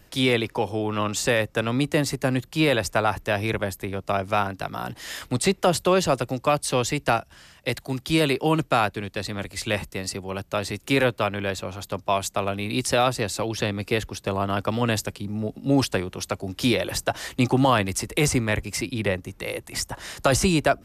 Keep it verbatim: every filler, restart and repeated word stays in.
kielikohuun on se, että no miten sitä nyt kielestä lähteä hirveästi jotain vääntämään. Mutta sitten taas toisaalta kun katsoo sitä, että kun kieli on päätynyt esimerkiksi lehtien sivuille tai siitä kirjoitetaan yleisöosaston palstalla, niin itse asiassa usein me keskustellaan aika monestakin mu- muusta jutusta kuin kielestä, niin kuin mainitsit, esimerkiksi identiteetistä tai siitä,